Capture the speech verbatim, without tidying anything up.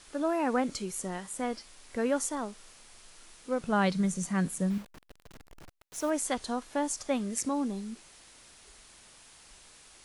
"The lawyer I went to, sir, said, 'Go yourself,'" replied Missus Hanson. "So I set off first thing this morning."